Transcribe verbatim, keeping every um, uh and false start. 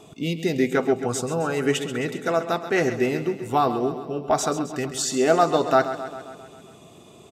e entender que a poupança não é investimento e que ela está perdendo valor com o passar do tempo se ela adotar